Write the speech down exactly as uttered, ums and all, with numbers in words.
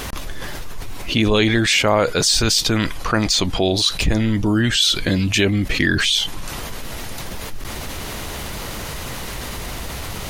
He later shot assistant principals Ken Bruce and Jim Pierce.